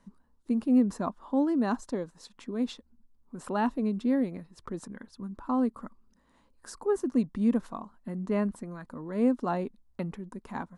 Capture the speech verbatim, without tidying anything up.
thinking himself wholly master of the situation, was laughing and jeering at his prisoners when Polychrome, exquisitely beautiful and dancing like a ray of light, entered the cavern.